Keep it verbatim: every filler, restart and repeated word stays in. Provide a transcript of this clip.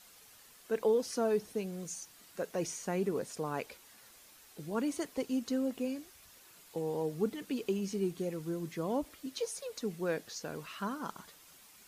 but also things that they say to us like, what is it that you do again? Or wouldn't it be easy to get a real job? You just seem to work so hard.